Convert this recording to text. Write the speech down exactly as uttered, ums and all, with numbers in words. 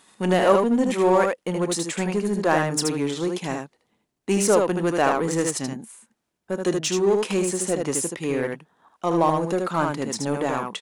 When I opened the drawer in which the trinkets and diamonds were usually kept, these opened without resistance, but the jewel cases had disappeared, along with their contents, no doubt.